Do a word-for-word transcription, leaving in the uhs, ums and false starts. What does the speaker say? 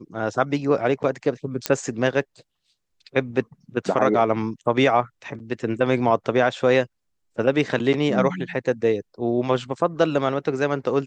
آه، ساعات بيجي عليك وقت كده بتحب تفسد دماغك، تحب ده تتفرج على حقيقة. م- طبيعة، تحب تندمج مع الطبيعة شوية. فده بيخليني أروح للحتت ديت، ومش بفضل لمعلوماتك زي ما أنت قلت